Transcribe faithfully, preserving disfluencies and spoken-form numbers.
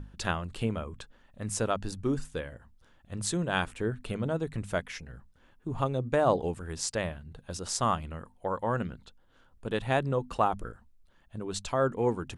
town came out and set up his booth there, and soon after came another confectioner, who hung a bell over his stand as a sign or, or ornament, but it had no clapper, and it was tarred over to